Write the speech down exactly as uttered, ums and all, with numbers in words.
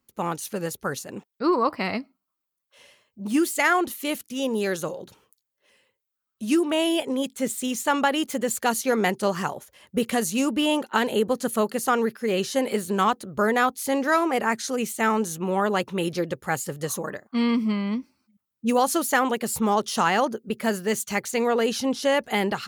fonts for this person. Ooh, okay. You sound fifteen years old. You may need to see somebody to discuss your mental health because you being unable to focus on recreation is not burnout syndrome. It actually sounds more like major depressive disorder. Mm-hmm. You also sound like a small child because this texting relationship and